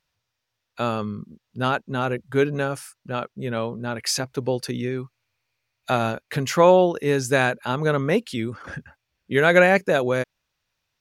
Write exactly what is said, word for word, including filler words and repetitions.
um, not not good enough, not you know, not acceptable to you. Uh, control is that I'm going to make you. You're not going to act that way.